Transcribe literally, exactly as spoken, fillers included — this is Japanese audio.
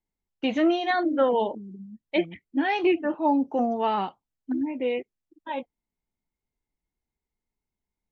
ディズニーランド、え、ないです、香港は。ないです。はい。